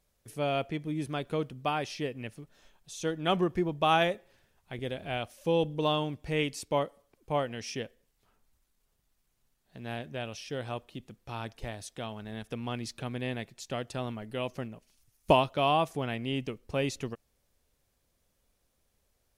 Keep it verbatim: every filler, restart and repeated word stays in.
If uh, people use my code to buy shit, and if a certain number of people buy it, I get a, a full-blown paid spar- partnership. And that, that'll sure help keep the podcast going. And if the money's coming in, I could start telling my girlfriend to fuck off when I need the place to...